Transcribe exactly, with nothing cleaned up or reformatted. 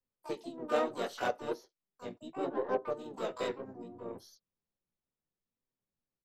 taking down their shutters and people were opening their bedroom windows.